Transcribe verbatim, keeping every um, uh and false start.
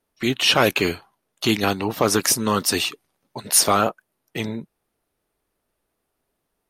spielt Schalke gegen Hannover sechsundneunzig, und zwar in